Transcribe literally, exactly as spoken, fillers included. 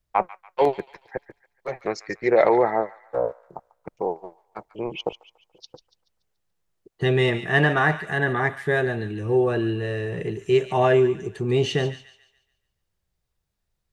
عطوت ناس كتيرة أوي على تمام، انا معاك انا معاك فعلا، اللي هو الاي اي والاوتوميشن